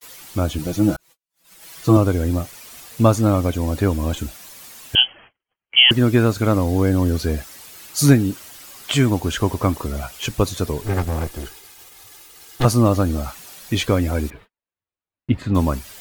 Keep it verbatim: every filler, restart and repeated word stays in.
まあ心配すんな。そのあたりは今、松永課長が手を回してる。時の警察からの応援を要請、すでに中国四国管区から出発したと連絡が入っている。明日の朝には石川に入れる。いつの間に。